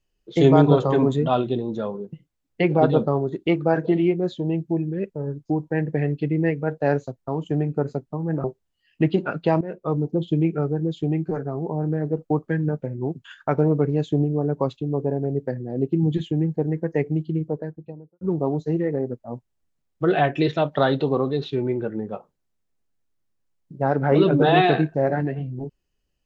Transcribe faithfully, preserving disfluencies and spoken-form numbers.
एक बात स्विमिंग बताओ कॉस्ट्यूम मुझे, डाल के नहीं जाओगे। एक बात ठीक है। बताओ मुझे, एक बार के लिए मैं स्विमिंग पूल में कोट पैंट पहन के भी मैं एक बार तैर सकता हूँ, स्विमिंग कर सकता हूँ मैं ना? लेकिन अ, क्या मैं अ, मतलब स्विमिंग, अगर मैं स्विमिंग कर रहा हूँ और मैं अगर कोट पैंट ना पहनूं, अगर मैं बढ़िया स्विमिंग वाला कॉस्ट्यूम वगैरह मैंने पहना है, लेकिन मुझे स्विमिंग करने का टेक्निक ही नहीं पता है, तो क्या मैं कर लूंगा? वो सही रहेगा, ये बताओ। मतलब एटलीस्ट आप ट्राई तो करोगे स्विमिंग करने का। यार भाई, मतलब अगर मैं कभी मैं तैरा नहीं हूँ,